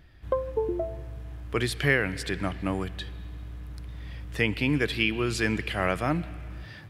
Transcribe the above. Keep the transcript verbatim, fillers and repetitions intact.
But his parents did not know it. Thinking that he was in the caravan,